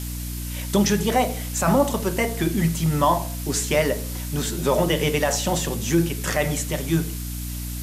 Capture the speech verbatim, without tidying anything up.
Donc je dirais, ça montre peut-être que ultimement, au ciel, nous aurons des révélations sur Dieu qui est très mystérieux.